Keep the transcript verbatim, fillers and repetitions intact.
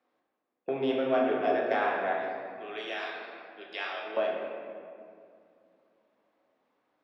พรุ่งนี้มันวันหยุดราชการไงรู้หรือยังหยุดยาวด้วย